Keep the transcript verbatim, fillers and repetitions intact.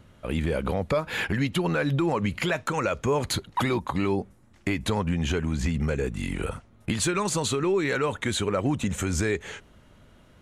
arrivé à grands pas, lui tourna le dos en lui claquant la porte, Clo-Clo étant d'une jalousie maladive. Il se lance en solo et alors que sur la route il faisait